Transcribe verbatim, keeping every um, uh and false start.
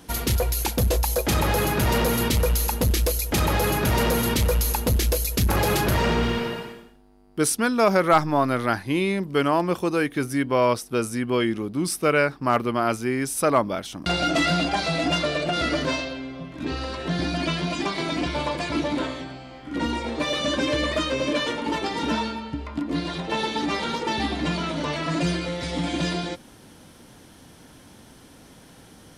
بسم الله الرحمن الرحیم. به نام خدایی که زیباست و زیبایی رو دوست داره. مردم عزیز سلام بر شما.